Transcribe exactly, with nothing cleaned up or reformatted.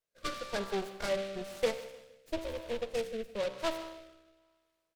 consequences are to shift specific implications for